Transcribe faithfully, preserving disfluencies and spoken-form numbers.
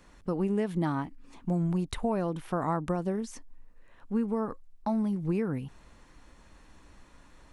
But we lived not when we toiled for our brothers. We were only weary.